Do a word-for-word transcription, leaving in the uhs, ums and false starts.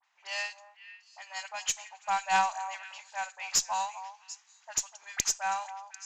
did, and then a bunch of people found out and they were kicked out of baseball. That's what the movie's about.